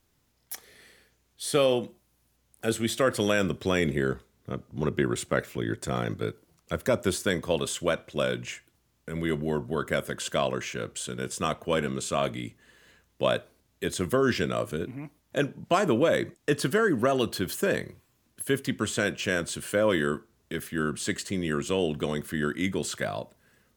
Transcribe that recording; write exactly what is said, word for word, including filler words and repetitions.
So as we start to land the plane here, I want to be respectful of your time, but I've got this thing called a sweat pledge, and we award work ethic scholarships, and it's not quite a Misagi, but it's a version of it. Mm-hmm. And by the way, it's a very relative thing. fifty percent chance of failure if you're sixteen years old going for your Eagle Scout,